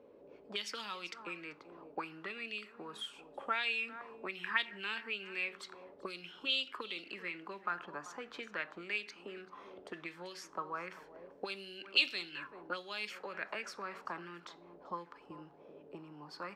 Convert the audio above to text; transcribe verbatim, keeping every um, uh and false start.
Just saw how it ended, when Dominic was crying, when he had nothing left, when he couldn't even go back to the side chick that led him to divorce the wife, when even the wife or the ex-wife cannot help him anymore. So I